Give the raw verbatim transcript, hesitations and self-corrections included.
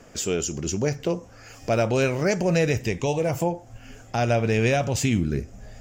eso de su presupuesto para poder reponer este ecógrafo a la brevedad posible.